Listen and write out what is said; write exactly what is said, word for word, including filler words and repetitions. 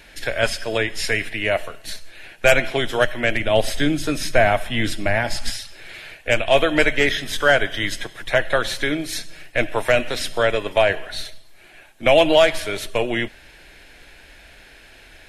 to escalate safety efforts. That includes recommending all students and staff use masks and other mitigation strategies to protect our students and prevent the spread of the virus. No one likes this, but we